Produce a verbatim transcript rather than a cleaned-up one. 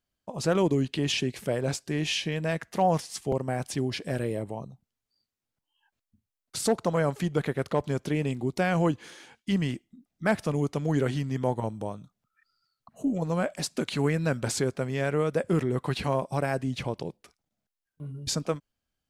az előadói készség fejlesztésének transformációs ereje van. Szoktam olyan feedbackeket kapni a tréning után, hogy Imi, megtanultam újra hinni magamban. Hú, mondom, ez tök jó, én nem beszéltem ilyenről, de örülök, hogyha ha rád így hatott. Uh-huh. Szerintem